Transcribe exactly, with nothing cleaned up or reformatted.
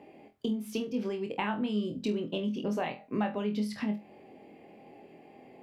instinctively, without me doing anything, it was like my body just kind of